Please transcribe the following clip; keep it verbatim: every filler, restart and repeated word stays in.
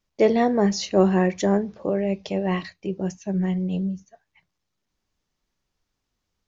دلم از شوهرجان پره که وقتی واسه من نمیذاره.